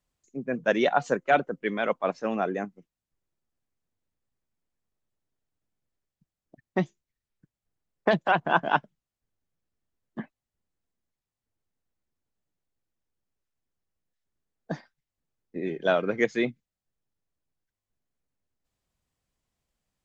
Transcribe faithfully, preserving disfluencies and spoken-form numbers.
intentaría acercarte primero para hacer una alianza. Sí, la verdad es que sí.